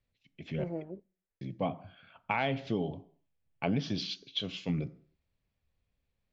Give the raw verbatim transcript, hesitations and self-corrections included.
if you have. Mm-hmm. But I feel, and this is just from the